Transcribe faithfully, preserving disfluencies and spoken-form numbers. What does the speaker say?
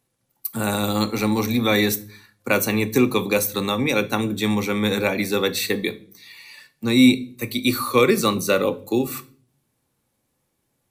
że możliwa jest praca nie tylko w gastronomii, ale tam, gdzie możemy realizować siebie. No i taki ich horyzont zarobków